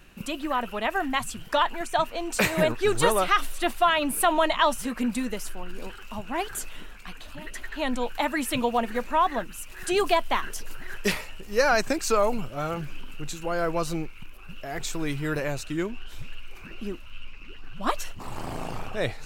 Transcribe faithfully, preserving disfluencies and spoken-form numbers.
dig you out of whatever mess you've gotten yourself into, and you just Rilla. have to find someone else who can do this for you, all right? I can't handle every single one of your problems. Do you get that? Yeah, I think so, uh, which is why I wasn't actually here to ask you. You... what? Hey,